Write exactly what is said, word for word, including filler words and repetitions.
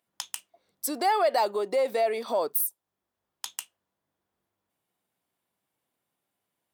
Today weather go dey very hot.